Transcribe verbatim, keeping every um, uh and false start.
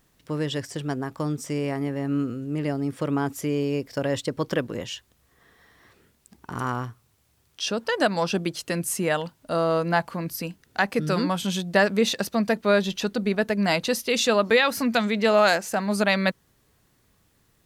Povieš, že chceš mať na konci, ja neviem, milión informácií, ktoré ešte potrebuješ. A čo teda môže byť ten cieľ uh, na konci? Aké to mm-hmm. možno, že da, vieš aspoň tak povedať, že čo to býva tak najčastejšie? Lebo ja už som tam videla samozrejme